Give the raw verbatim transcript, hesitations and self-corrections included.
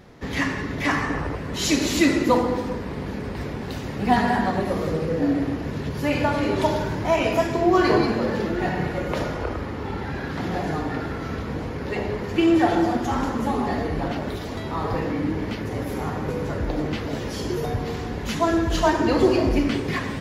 看看，咻咻走。你看看到没有的这个人，所以到这以后，哎，再多留一会儿，看看，看到吗？对，盯着，你像抓住状态一样。啊，对，再擦，再动，七分，穿穿，留住眼睛，看。